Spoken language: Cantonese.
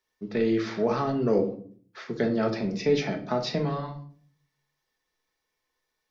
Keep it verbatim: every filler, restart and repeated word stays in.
地府坑路附近有停車場泊車嗎